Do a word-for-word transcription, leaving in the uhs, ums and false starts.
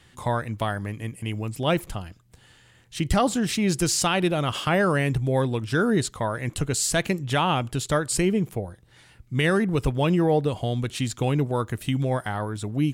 car environment in anyone's lifetime. She tells her she's decided on a higher-end, more luxurious car and took a second job to start saving for it. Married with a one-year-old at home, but she's going to work a few more hours a week